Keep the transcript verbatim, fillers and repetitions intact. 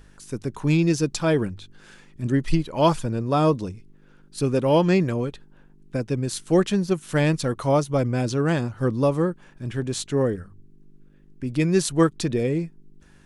that the queen is a tyrant, and repeat often and loudly, so that all may know it, that the misfortunes of France are caused by Mazarin, her lover and her destroyer. Begin this work today,